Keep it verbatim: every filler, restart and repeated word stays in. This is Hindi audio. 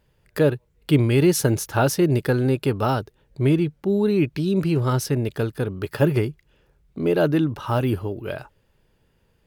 कर कि मेरे संस्था से निकलने के बाद मेरी पूरी टीम भी वहाँ से निकल कर बिखर गई, मेरा दिल भारी हो गया।